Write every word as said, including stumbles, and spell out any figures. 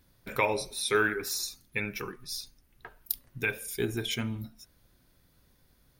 that cause serious injuries, the physician